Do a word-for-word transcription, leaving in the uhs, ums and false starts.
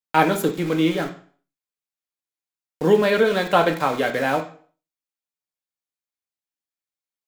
อ่านหนังสือพิมพ์วันนี้ยังรู้ไหมเรื่องนั้นกลายเป็นข่าวใหญ่ไปแล้ว